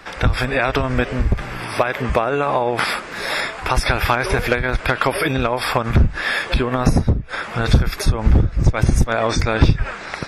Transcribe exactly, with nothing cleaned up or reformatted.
Daraufhin Erdoğan mit einem weiten Ball auf Pascal Feis, der vielleicht per Kopf in den Lauf von Jonas, und er trifft zum zwei zu zwei Ausgleich.